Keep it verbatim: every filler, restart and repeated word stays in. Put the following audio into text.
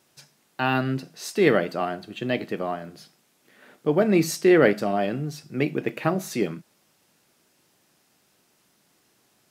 and stearate ions, which are negative ions. But when these stearate ions meet with the calcium